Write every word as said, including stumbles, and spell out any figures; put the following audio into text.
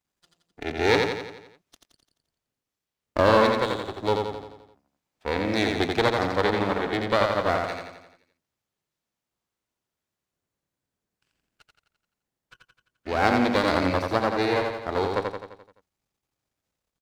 ايه؟ اه انت اللي بتطلبه، فاهمني، بتجيلك عن طريق مهربين بقى تبعك. يا عم ده انا المصلحة دي حلاوتها